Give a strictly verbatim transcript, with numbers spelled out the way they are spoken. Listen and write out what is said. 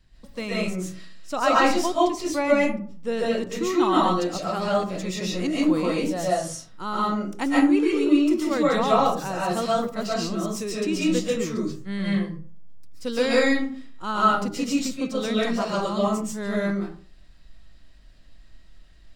things. So, so I just, I just hope to spread the, the, the true knowledge of health, nutrition in Kuwait. Yes. Um, and, and we really need to do our jobs as health, health professionals to, to teach, teach the, the truth. Mm. To learn, um, to teach people to learn to have a long-term